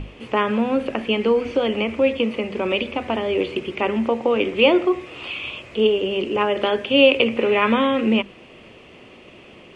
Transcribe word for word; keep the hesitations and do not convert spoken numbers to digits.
Estamos haciendo uso del network en Centroamérica para diversificar un poco el riesgo. Eh, la verdad que el programa me